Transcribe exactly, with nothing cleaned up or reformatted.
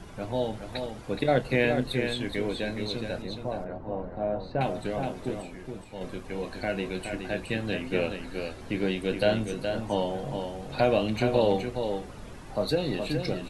然后，然后我第二天就是给我家庭医生打电话，然后他下午就让我过去，然后就给我开了一个去拍片的一个一个一个单子，然后拍完了之后，好像也是转